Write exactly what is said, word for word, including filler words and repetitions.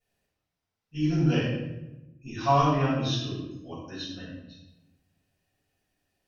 Even then, he hardly understood what this meant.